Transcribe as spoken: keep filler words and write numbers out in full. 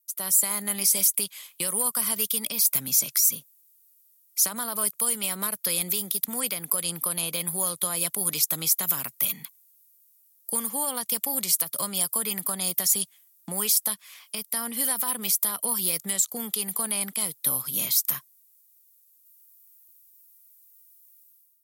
harrastaa säännöllisesti jo ruokahävikin estämiseksi. Samalla voit poimia Marttojen vinkit muiden kodinkoneiden huoltoa ja puhdistamista varten. Kun huollat ja puhdistat omia kodinkoneitasi, muista, että on hyvä varmistaa ohjeet myös kunkin koneen käyttöohjeesta.